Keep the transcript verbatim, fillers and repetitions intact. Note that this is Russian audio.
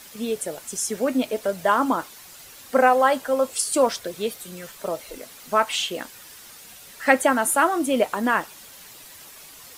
ответила. И сегодня эта дама пролайкала все, что есть у нее в профиле. Вообще. Хотя на самом деле она